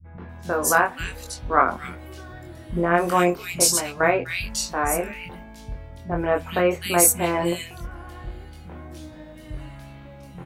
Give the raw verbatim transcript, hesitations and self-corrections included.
So left, left wrong. wrong. Now I'm going to take my right side. I'm going to place my pin